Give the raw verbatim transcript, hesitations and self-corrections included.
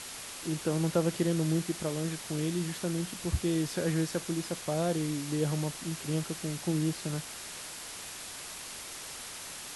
Então eu não tava querendo muito ir pra longe com ele, justamente porque se, às vezes a polícia para e ele arruma encrenca com, com isso, né?